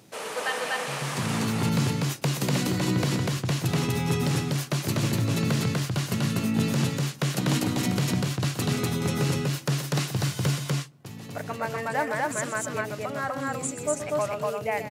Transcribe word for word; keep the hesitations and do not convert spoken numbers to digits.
Perkembangan zaman semakin berpengaruh siklus ekonomi dan